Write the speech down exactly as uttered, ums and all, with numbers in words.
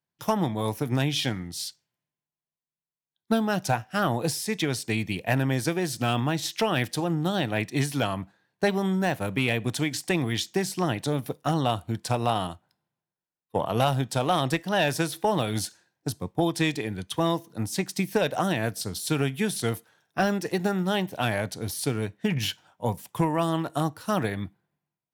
Commonwealth of Nations. No matter how assiduously the enemies of Islam may strive to annihilate Islam, they will never be able to extinguish this light of Allahu Ta'ala. For Allahu Ta'ala declares as follows, as purported in the twelfth and sixty-third ayats of Surah Yusuf and in the ninth ayat of Surah Hijr of Quran Al-Karim,